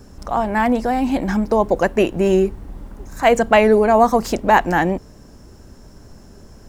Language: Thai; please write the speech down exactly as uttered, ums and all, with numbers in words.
ก่อนหน้านี้ก็ยังเห็นทำตัวปกติดีใครจะไปรู้นะว่าเขาคิดแบบนั้น